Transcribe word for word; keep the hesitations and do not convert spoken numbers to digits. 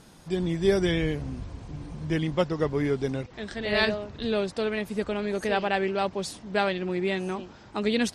Ni idea de, del impacto que ha podido tener. En general, los, todo el beneficio económico que sí. da para Bilbao pues va a venir muy bien, ¿no? Sí. Aunque yo no,